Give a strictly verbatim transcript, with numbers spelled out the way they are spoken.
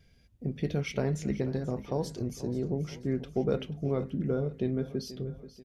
In Peter Steins legendärer Faust-Inszenierung spielt Robert Hunger-Bühler den Mephisto.